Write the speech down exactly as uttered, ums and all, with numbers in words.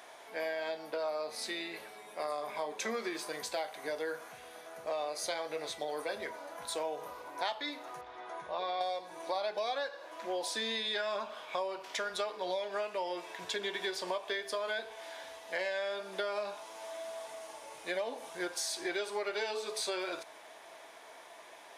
and uh, see uh, how two of these things stacked together uh, sound in a smaller venue. So happy, um, glad I bought it. We'll see uh, how it turns out in the long run. I'll continue to give some updates on it, and uh, you know, it's it is what it is. It's a